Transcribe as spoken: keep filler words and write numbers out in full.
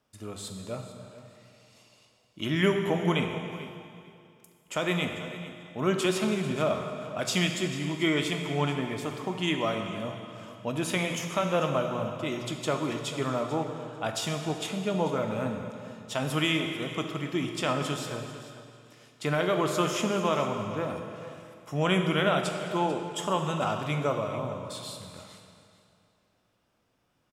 들었습니다. 일육공구 님, 차디님, 오늘 제 생일입니다. 아침 일찍 미국에 계신 부모님에게서 톡이 와 있네요. 먼저 생일 축하한다는 말과 함께 일찍 자고 일찍 일어나고 아침은 꼭 챙겨 먹으라는 잔소리 레퍼토리도 잊지 않으셨어요. 제 나이가 벌써 쉰을 바라보는데 부모님 눈에는 아직도 철없는 아들인가 봐요.